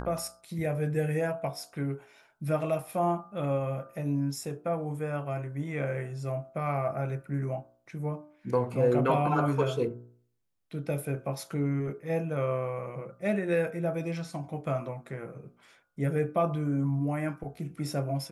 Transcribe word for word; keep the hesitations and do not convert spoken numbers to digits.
pas ce qu'il y avait derrière parce que vers la fin, euh, elle ne s'est pas ouverte à lui, euh, ils n'ont pas allé plus loin, tu vois. Donc, euh, Donc ils n'ont pas apparemment, il a, accroché. tout à fait, parce que elle, euh, elle, elle, elle avait déjà son copain, donc euh, il n'y avait pas de moyen pour qu'il puisse avancer.